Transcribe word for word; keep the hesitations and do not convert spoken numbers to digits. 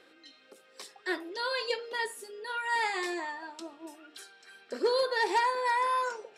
I know you're messing around, but who the hell else